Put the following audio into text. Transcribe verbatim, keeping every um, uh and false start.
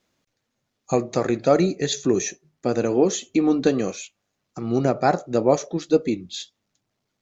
El territori és fluix, pedregós i muntanyós, amb una part de boscos de pins.